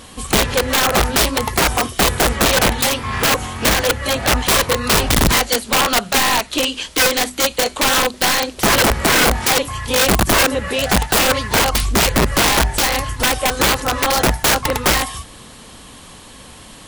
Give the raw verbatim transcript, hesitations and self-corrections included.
Sneaking out, I'm lemon top, I'm fucking real link, bro. Now they think I'm having me. I just wanna buy a key, then I stick that crown thing to the brown face. Yeah, tell me, bitch, hurry up, make it five times like I lost my motherfucking mind.